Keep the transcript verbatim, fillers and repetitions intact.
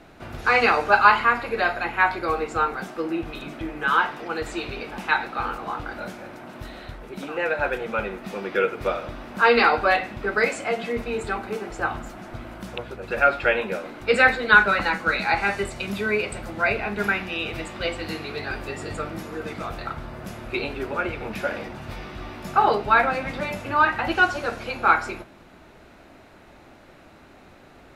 I know, but I have to get up and I have to go on these long runs. Believe me, you do not want to see me if I haven't gone on a long run. Okay. You never have any money when we go to the bar. I know, but the race entry fees don't pay themselves. So how's training going? It's actually not going that great. I have this injury, it's like right under my knee in this place I didn't even know existed, so I'm really bummed out. If you're injured, why do you even train? Oh, why do I even train? You know what? I think I'll take up kickboxing.